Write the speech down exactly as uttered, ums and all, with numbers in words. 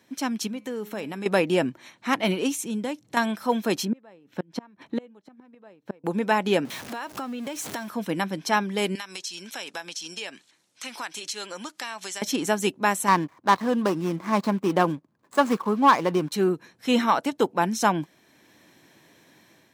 tám trăm chín mươi tư phẩy năm mươi bảy điểm, hát en ích Index tăng không phẩy chín mươi bảy phần trăm lên một trăm hai mươi bảy phẩy bốn mươi ba điểm và Upcom Index tăng không phẩy năm phần trăm lên năm mươi chín phẩy ba mươi chín điểm. Thanh khoản thị trường ở mức cao với giá trị giao dịch ba sàn đạt hơn bảy nghìn hai trăm tỷ đồng. Giao dịch khối ngoại là điểm trừ khi họ tiếp tục bán dòng.